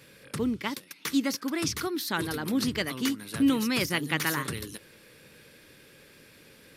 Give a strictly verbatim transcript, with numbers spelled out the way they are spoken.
punt cat i descobreix com sona la música d'aquí només en català.